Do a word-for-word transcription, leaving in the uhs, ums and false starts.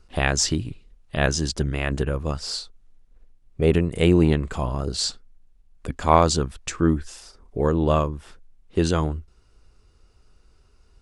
Has he, as is demanded of us, made an alien cause, the cause of truth or love, his own?